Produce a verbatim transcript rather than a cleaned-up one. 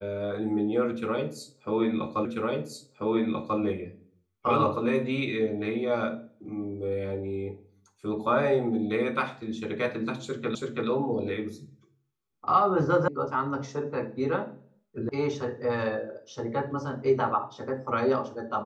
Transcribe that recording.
آآ الminority rights حقوق الأقل rights حقوق الأقلية. حقوق آه. الأقلية دي اللي هي م يعني في القوائم اللي هي تحت الشركات اللي تحت الشركة الشركة الأم والّا إيه بالضبط؟ آه بالضبط، دلوقتي عندك شركة كبيرة اللي هي ش آآ شركات مثلًا إيه تابعة، شركات فرعية أو شركات تابعة.